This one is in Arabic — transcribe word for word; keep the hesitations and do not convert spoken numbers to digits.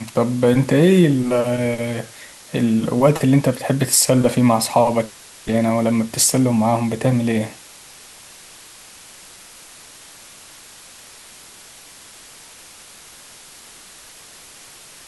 طب انت ايه ال الوقت اللي انت بتحب تتسلى فيه مع اصحابك؟ يعني ولما بتتسلوا معاهم بتعمل ايه؟